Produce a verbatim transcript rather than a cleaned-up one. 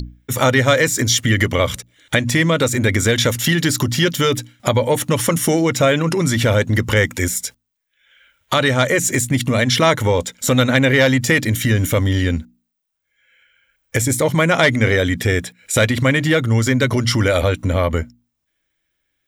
A D H S ins Spiel gebracht. Ein Thema, das in der Gesellschaft viel diskutiert wird, aber oft noch von Vorurteilen und Unsicherheiten geprägt ist. A D H S ist nicht nur ein Schlagwort, sondern eine Realität in vielen Familien. Es ist auch meine eigene Realität, seit ich meine Diagnose in der Grundschule erhalten habe.